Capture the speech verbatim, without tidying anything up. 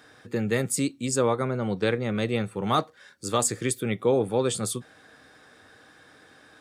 тенденции и залагаме на модерния медиен формат. С вас е Христо Николов, водещ на сутрин.